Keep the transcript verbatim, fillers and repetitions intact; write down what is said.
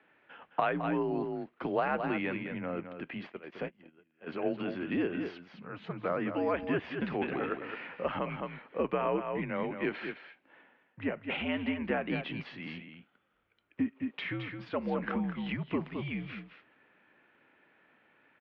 I will gladly, and you know, the piece that I sent you, as old as it is, there are some valuable ideas in there um, about, you know, if, if yeah, handing that agency to someone who you believe